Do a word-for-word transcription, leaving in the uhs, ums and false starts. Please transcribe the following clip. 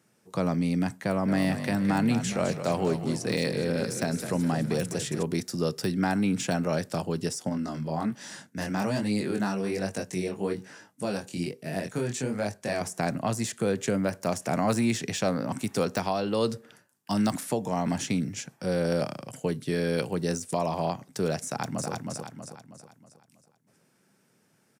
a mémekkel, amelyeken már nincs rajta, hogy izé, uh, Sent from my Bértesi Robi, tudod, hogy már nincsen rajta, hogy ez honnan van, mert már olyan önálló életet él, hogy valaki kölcsönvette, aztán az is kölcsönvette, aztán az is, és a, akitől te hallod, annak fogalma sincs, uh, hogy, uh, hogy ez valaha tőled származott.